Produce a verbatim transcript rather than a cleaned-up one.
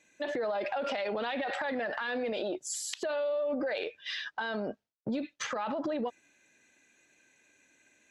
if you're like, okay, when I get pregnant, I'm going to eat so great. Um, you probably won't.